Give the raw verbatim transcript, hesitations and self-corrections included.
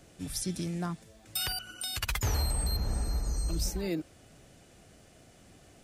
المفتي ديالنا خمس سنين.